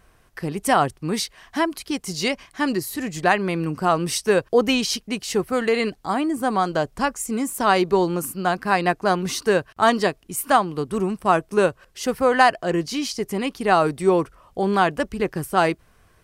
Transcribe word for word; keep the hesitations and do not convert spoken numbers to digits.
Kalite artmış, hem tüketici hem de sürücüler memnun kalmıştı. O değişiklik şoförlerin aynı zamanda taksinin sahibi olmasından kaynaklanmıştı. Ancak İstanbul'da durum farklı. Şoförler aracı işletene kira ödüyor. Onlar da plaka sahip.